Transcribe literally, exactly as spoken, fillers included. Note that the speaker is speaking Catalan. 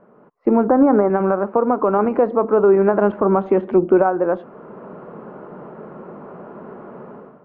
Simultàniament amb la reforma econòmica es va produir una transformació estructural de la societat.